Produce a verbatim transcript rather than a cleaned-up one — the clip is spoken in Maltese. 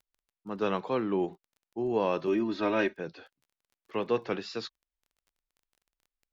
Madankollu huwa għadu juża l-iPad, prodott tal-istess